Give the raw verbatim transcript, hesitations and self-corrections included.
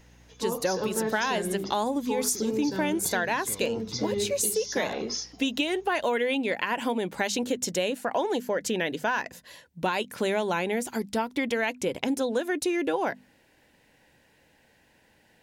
Just don't be surprised if all of your sleuthing friends start asking, what's your secret? Begin by ordering your at-home impression kit today for only fourteen ninety-five. Bite Clear aligners are doctor-directed and delivered to your door.